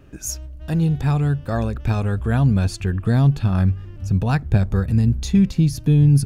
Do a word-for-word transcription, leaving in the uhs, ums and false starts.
onion powder, garlic powder, ground mustard, ground thyme, some black pepper, and then two teaspoons